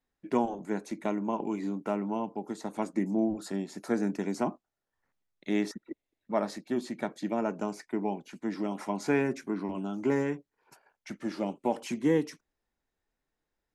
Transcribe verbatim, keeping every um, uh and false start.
donc verticalement, horizontalement, pour que ça fasse des mots. C'est, c'est très intéressant. Et c'est- voilà, ce qui est aussi captivant là-dedans, c'est que bon, tu peux jouer en français, tu peux jouer en anglais, tu peux jouer en portugais, tu